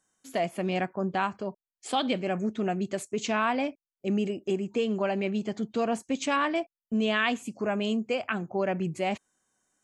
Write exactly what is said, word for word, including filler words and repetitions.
stessa mi hai raccontato, so di aver avuto una vita speciale e, mi, e ritengo la mia vita tuttora speciale, ne hai sicuramente ancora bizzeffe